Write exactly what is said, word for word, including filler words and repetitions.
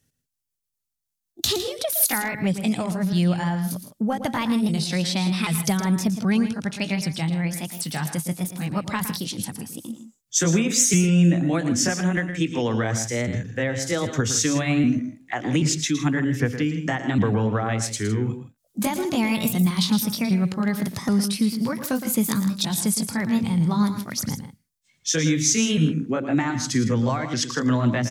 Can you just start with an overview of what the Biden administration has done to bring perpetrators of January sixth to justice at this point? What prosecutions have we seen? So we've seen more than seven hundred people arrested. They're still pursuing at least two hundred fifty. That number will rise too. Devin Barrett is a national security reporter for The Post whose work focuses on the Justice Department and law enforcement. So you've seen what amounts to the largest criminal investigation